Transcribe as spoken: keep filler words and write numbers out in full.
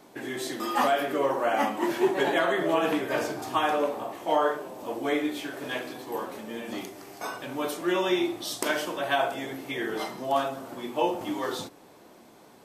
Introduce you. We try to go around, but every one of you has a title, a part, a way that you're connected to our community. And what's really special to have you here is, one, we hope you are